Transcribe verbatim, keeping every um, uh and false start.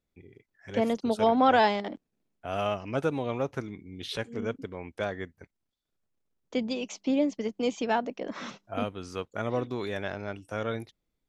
يعني عرفت كانت وصلت مغامرة لإيه. يعني. اه، عامة المغامرات اللي من الشكل ده بتبقى ممتعة جدا. تدي experience بتتنسي بعد كده. اه بالظبط، انا برضو يعني انا الطيارة اللي انت